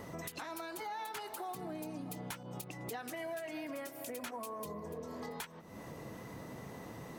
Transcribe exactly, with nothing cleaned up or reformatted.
I'm a damn coin. Ya me worry me free more.